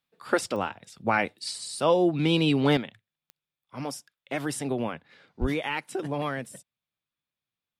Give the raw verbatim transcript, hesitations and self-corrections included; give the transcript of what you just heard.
crystallize why so many women, almost every single one, react to Lawrence